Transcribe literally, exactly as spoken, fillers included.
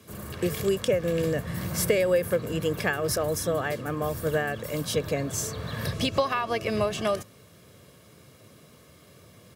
If we can stay away from eating cows also, I'm, I'm all for that, and chickens. People have like emotional